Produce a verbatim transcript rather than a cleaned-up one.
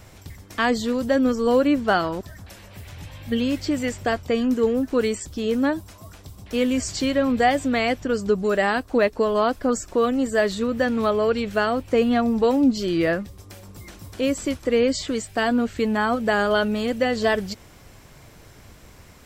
Ajuda-nos Lourival. Blitz está tendo um por esquina. Eles tiram dez metros do buraco e coloca os cones. Ajuda-no a Lourival. Tenha um bom dia. Esse trecho está no final da Alameda Jardim.